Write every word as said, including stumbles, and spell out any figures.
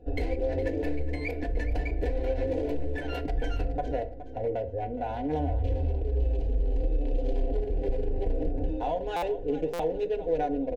പക്ഷെ അവളുടെ രണ്ടാങ്ങളമാണ്. അവന്മാർ എനിക്ക് സൗന്ദര്യം പോരാന്നും